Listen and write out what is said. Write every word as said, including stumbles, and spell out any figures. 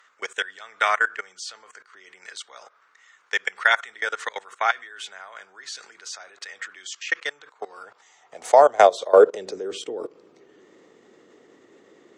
with their young daughter doing some of the creating as well. They've been crafting together for over five years now and recently decided to introduce chicken decor and farmhouse art into their store.